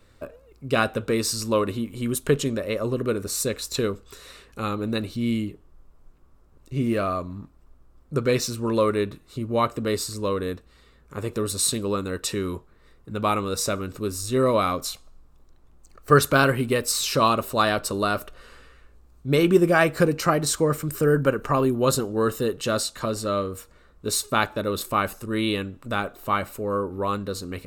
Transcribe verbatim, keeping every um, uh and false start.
got the bases loaded. He he was pitching the a little bit of the sixth too, um, and then he he um, the bases were loaded. He walked the bases loaded. I think there was a single in there too. In the bottom of the seventh with zero outs. First batter, he gets Shaw to fly out to left. Maybe the guy could have tried to score from third, but it probably wasn't worth it just because of this fact that it was five three and that five four run doesn't make